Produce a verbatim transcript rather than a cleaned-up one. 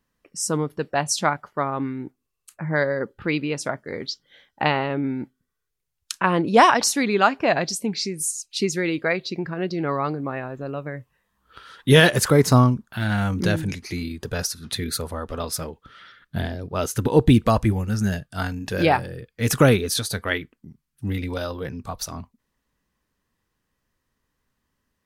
some of the best track from her previous record. Um, and yeah, I just really like it. I just think she's she's really great. She can kind of do no wrong in my eyes. I love her. Yeah, it's a great song. Um, mm. Definitely the best of the two so far, but also, uh, well, it's the upbeat boppy one, isn't it? And uh, yeah, it's great. It's just a great, really well written pop song.